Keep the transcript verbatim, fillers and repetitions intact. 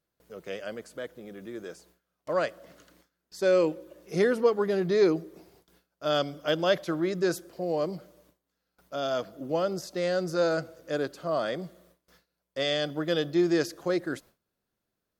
Okay, I'm expecting you to do this. All right, so here's what we're going to do. Um, I'd like to read this poem uh, one stanza at a time, and we're going to do this Quaker.